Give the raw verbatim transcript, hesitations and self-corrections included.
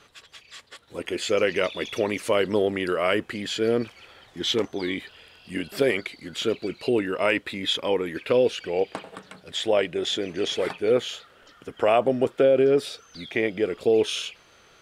Like I said, I got my twenty-five millimeter eyepiece in. You simply, you'd think, you'd simply pull your eyepiece out of your telescope and slide this in just like this. The problem with that is you can't get a close